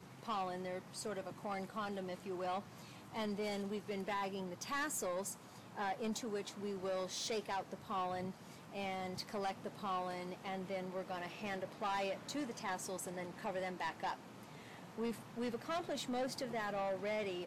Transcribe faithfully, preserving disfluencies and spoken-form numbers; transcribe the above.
pollen. They're sort of a corn condom, if you will. And then we've been bagging the tassels uh, into which we will shake out the pollen and collect the pollen, and then we're going to hand apply it to the tassels and then cover them back up. We've, we've accomplished most of that already.